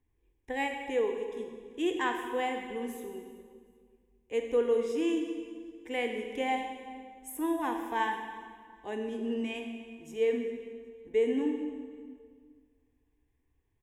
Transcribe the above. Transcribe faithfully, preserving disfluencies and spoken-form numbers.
traiter au wiki i affaire blusu éthologie cléricaire sans wafa oni ne diem benu